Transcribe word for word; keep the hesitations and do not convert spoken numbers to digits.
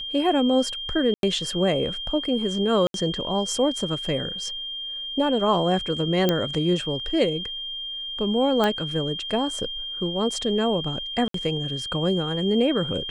He had a most pertinacious way of poking his nose into all sorts of affairs, not at all after the manner of the usual pig, but more like a village gossip who wants to know about everything that is going on in the neighborhood.